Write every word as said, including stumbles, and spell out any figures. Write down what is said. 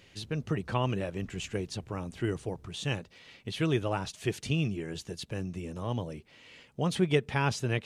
It's been pretty common to have interest rates up around three or four percent. It's really the last fifteen years that's been the anomaly. Once we get past the next